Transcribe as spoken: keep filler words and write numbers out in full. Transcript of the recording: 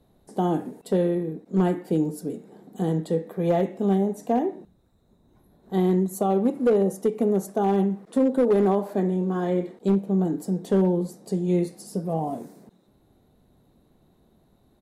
stone to make things with and to create the landscape. And so with the stick and the stone, Tunka went off and he made implements and tools to use to survive.